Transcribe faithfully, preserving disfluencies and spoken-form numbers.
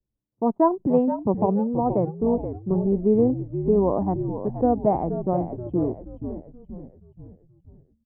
For some planes performing more than two maneuvers, they will have to circle back and join the queue.